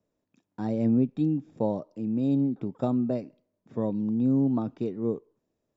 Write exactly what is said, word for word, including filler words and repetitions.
I am waiting for Emaline to come back from New Market Road